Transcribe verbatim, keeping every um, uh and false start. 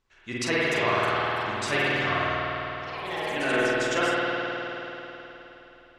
You take it higher, you take it higher. You know, it's just